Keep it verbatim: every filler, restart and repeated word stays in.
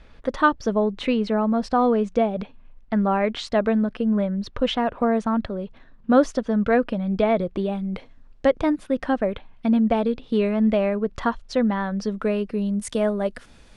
The tops of old trees are almost always dead, and large, stubborn-looking limbs push out horizontally, most of them broken and dead at the end, but densely covered and embedded here and there with tufts or mounds of gray-green scale-like